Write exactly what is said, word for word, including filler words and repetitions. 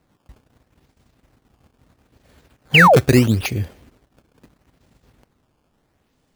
Я капризничаю.